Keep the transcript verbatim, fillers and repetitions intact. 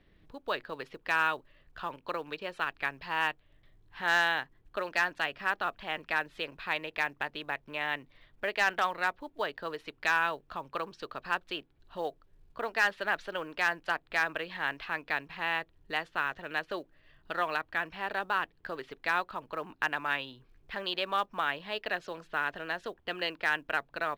ผู้ป่วยโควิด สิบเก้า ของกรมวิทยาศาสตร์การแพทย์ ห้า. โครงการจ่ายค่าตอบแทนการเสี่ยงภัยในการปฏิบัติงานบริการรองรับผู้ป่วยโควิด สิบเก้า ของกรมสุขภาพจิต หก. โครงการสนับสนุนการจัดการบริหารทางการแพทย์และสาธารณสุขรองรับการแพร่ระบาดโควิด สิบเก้า ของกรมอนามัยทั้งนี้ได้มอบหมายให้กระทรวงสาธารณสุขดำเนินการปรับกรอบ